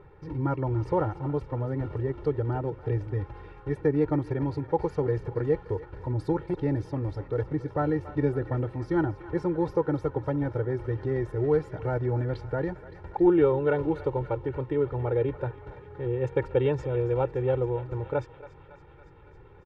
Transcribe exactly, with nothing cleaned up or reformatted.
y Marlon Azora, ambos promueven el proyecto llamado tres D. Este día conoceremos un poco sobre este proyecto, cómo surge, quiénes son los actores principales y desde cuándo funciona. Es un gusto que nos acompañen a través de Y S U S, Radio Universitaria. Julio, un gran gusto compartir contigo y con Margarita eh, esta experiencia de debate, diálogo, democracia.